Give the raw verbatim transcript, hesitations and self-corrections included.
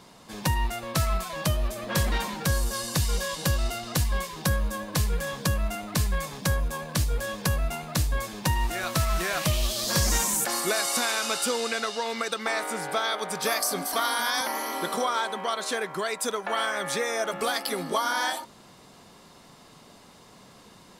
Last time I tuned in the room, made the masses vibe with the Jackson five. The quad and brought a shade of gray to the rhymes, yeah, the black and white.